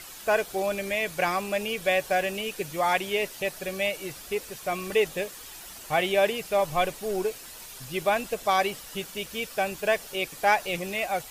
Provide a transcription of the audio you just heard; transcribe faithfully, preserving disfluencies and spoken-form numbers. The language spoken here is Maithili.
उत्तर कोण में ब्राह्मणी वैतरणिक ज्वारीय क्षेत्र में स्थित समृद्ध हरियरी सँ भरपूर जीवंत पारिस्थितिकी तंत्रक एकटा एहने